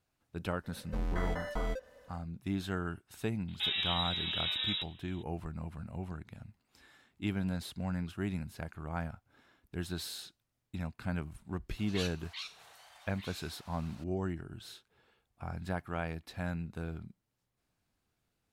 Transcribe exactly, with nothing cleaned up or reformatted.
the darkness in the world. Um, these are things that God and God's people do over and over and over again. Even this morning's reading in Zechariah, there's this, you know, kind of repeated emphasis on warriors. Uh, in Zechariah ten, the